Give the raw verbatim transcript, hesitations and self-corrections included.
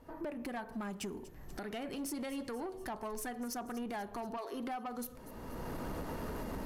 bergerak maju. Terkait insiden itu, Kapolsek Nusa Penida Kompol Ida Bagus